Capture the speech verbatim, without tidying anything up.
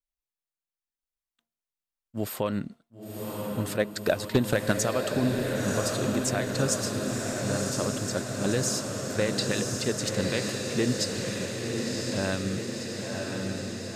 wovon und fragt, also Clint fragt dann Sabaton, was du ihm gezeigt hast. Sabaton sagt alles. Quaid teleportiert sich dann weg. Clint ähm,